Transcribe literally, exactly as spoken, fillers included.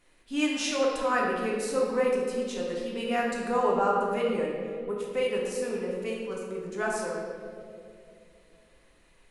He in short time became so great a teacher that he began to go about the vineyard, which fadeth soon if faithless be the dresser.